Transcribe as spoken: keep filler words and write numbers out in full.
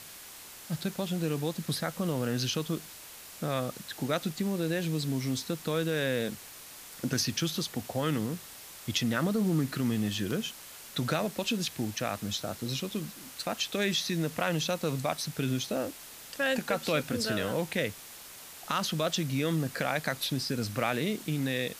а той почне да работи по всяко едно време, защото а, когато ти му дадеш възможността той да, е, да се чувства спокойно и че няма да го микроменежираш, тогава почва да си получават нещата. Защото това, че той ще си направи нещата в два часа през нощта, е така той е преценил. Да. Окей. Аз обаче ги имам накрая, както сме се разбрали и не,